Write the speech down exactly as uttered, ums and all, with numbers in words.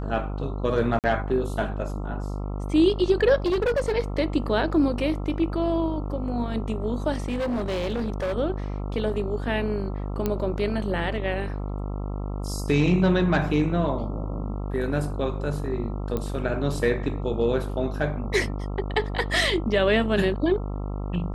Adapto, corres más rápido, saltas más. Sí, y yo creo, y yo creo que se ve estético, ¿eh? Como que es típico como en dibujos así de modelos y todo, que los dibujan como con piernas largas. Sí, no me imagino piernas cortas y torso largo, no sé, tipo Bob Esponja. Como... Ya voy a ponerlo.